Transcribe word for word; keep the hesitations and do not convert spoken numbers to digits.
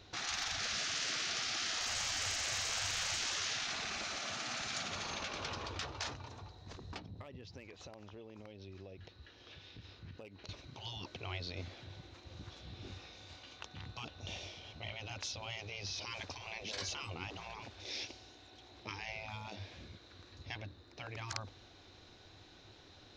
I just think it sounds really noisy, like, like, blow up noisy. But maybe that's the way these Honda clone engines sound, I don't know. I uh, have a thirty dollar